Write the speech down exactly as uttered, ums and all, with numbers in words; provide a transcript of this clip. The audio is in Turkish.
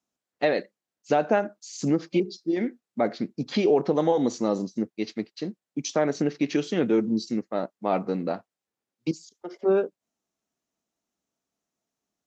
Evet. Zaten sınıf geçtiğim, bak şimdi iki ortalama olması lazım sınıf geçmek için. Üç tane sınıf geçiyorsun ya dördüncü sınıfa vardığında. Bir sınıfı